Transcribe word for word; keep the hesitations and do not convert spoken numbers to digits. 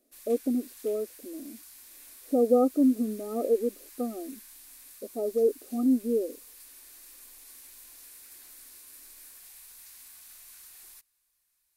open its doors to me, shall welcome whom now it would spurn, if I wait twenty years.